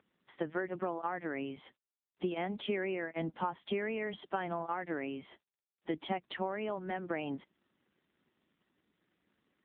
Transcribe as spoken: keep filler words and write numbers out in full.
the vertebral arteries, the anterior and posterior spinal arteries, the tectorial membranes,